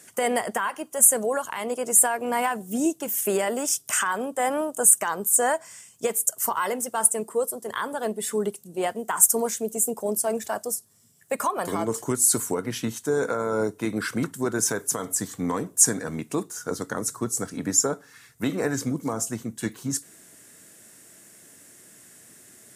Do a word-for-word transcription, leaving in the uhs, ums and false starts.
Denn da gibt es sehr wohl auch einige, die sagen, naja, wie gefährlich kann denn das Ganze jetzt vor allem Sebastian Kurz und den anderen Beschuldigten werden, dass Thomas Schmidt diesen Kronzeugenstatus bekommen hat. Noch kurz zur Vorgeschichte. Äh, gegen Schmidt wurde seit zwanzig neunzehn ermittelt, also ganz kurz nach Ibiza, wegen eines mutmaßlichen Türkis